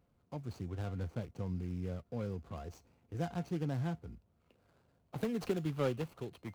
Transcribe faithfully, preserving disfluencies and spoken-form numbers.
obviously would have an effect on the uh, oil price. Is that actually going to happen? I think it's going to be very difficult to be